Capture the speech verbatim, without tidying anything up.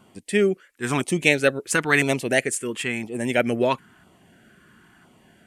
the two. There's only two games separating them, so that could still change. And then you got Milwaukee